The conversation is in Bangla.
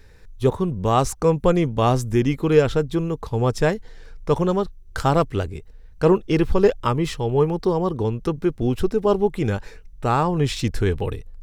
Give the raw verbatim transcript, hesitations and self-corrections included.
যখন বাস কোম্পানি বাস দেরি করে আসার জন্য ক্ষমা চায়, তখন আমার খারাপ লাগে কারণ এর ফলে আমি সময়মতো আমার গন্তব্যে পৌঁছতে পারব কিনা তা অনিশ্চিত হয়ে পড়ে।